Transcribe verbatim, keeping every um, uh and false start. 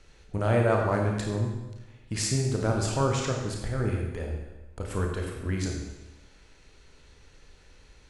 When I had outlined it to him, he seemed about as horror-struck as Perry had been, but for a different reason.